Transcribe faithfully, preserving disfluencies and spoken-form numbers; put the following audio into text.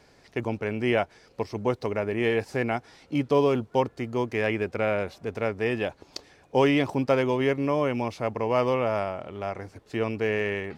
que comprendía, por supuesto, gradería y escena, y todo el pórtico que hay detrás, detrás de ella. Hoy en Junta de Gobierno hemos aprobado la, la recepción de,